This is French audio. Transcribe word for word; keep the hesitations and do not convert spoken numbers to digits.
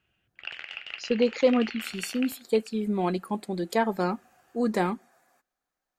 Ce décret modifie significativement les cantons de Carvin, Houdain.